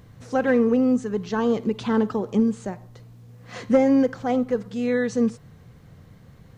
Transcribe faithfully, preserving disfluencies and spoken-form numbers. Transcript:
fluttering wings of a giant mechanical insect. Then the clank of gears and